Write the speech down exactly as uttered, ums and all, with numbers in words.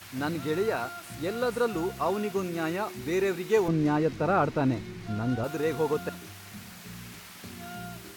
ನನ್ನ ಗೆಳೆಯ ಎಲ್ಲದರಲ್ಲೂ ಅವನಿಗೊಂದು ನ್ಯಾಯ ಬೇರೆಯವರಿಗೆ ಒಂದು ನ್ಯಾಯದ ಥರ ಆಡ್ತಾನೆ. ನಂಗದು ರೇಗ್ ಹೋಗುತ್ತೆ.